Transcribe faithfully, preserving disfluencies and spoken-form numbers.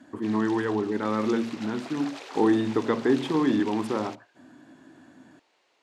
Por fin hoy voy a volver a darle al gimnasio. Hoy toca pecho y vamos a